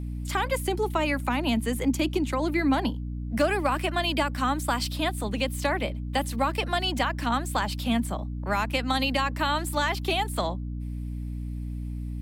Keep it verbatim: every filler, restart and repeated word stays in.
Time to simplify your finances and take control of your money. Go to rocketmoney.com slash cancel to get started. That's rocketmoney.com slash cancel. rocketmoney.com slash cancel.